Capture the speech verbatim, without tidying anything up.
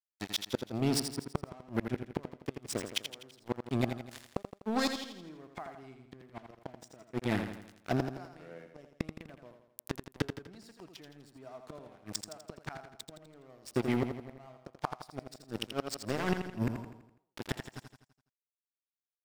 The music we put on, we were doing things like chores, working out, wishing we were partying, doing all the fun stuff again. And then got me like thinking about the, the, the musical journeys we all go on, and stuff like having twenty-year-olds to be running around with the pop smokes and the drugs. They don't even know.